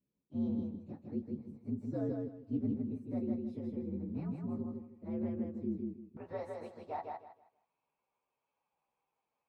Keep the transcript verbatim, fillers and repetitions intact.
And it's got three things. And so, given that this study showed that in the mouse model, they were able to reverse link the gap